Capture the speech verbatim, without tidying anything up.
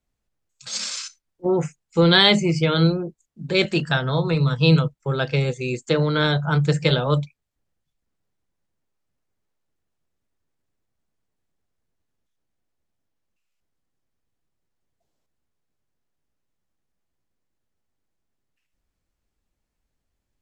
Uf, fue una decisión de ética, ¿no? Me imagino, por la que decidiste una antes que la otra.